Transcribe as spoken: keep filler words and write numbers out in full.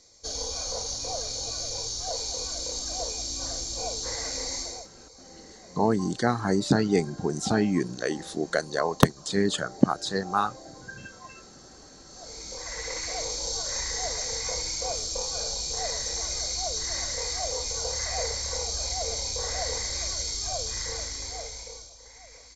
我而家喺西營盤西園里附近有停車場泊車嗎？